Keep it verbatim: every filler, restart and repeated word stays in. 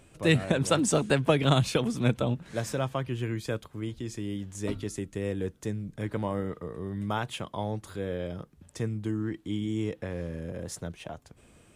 Il me semble qu'il sortait pas grand-chose, mettons. La seule affaire que j'ai réussi à trouver, c'est il disait que c'était le tin, euh, comme un, un match entre euh, Tinder et euh, Snapchat.